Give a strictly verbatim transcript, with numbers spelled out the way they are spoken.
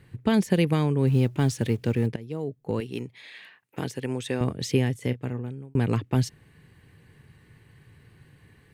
panssarivaunuihin ja panssaritorjuntajoukkoihin. Panssarimuseo sijaitsee Parolan Nummella. Pans-